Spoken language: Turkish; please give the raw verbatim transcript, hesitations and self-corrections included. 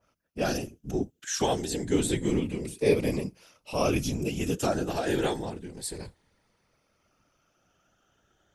Yani bu şu an bizim gözle görüldüğümüz evrenin haricinde yedi tane daha evren var diyor mesela.